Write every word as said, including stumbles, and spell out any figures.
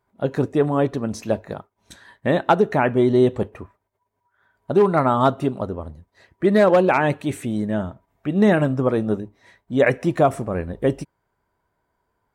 അത് കൃത്യമായിട്ട് മനസ്സിലാക്കുക. അത് കഅബയിലേ പറ്റൂ. അതുകൊണ്ടാണ് ആദ്യം അത് പറഞ്ഞത്. പിന്നെ വൽ ആകിഫീന, പിന്നെയാണ് എന്ത് പറയുന്നത്? ഈ ഇഅ്തികാഫ് പറയുന്നത്.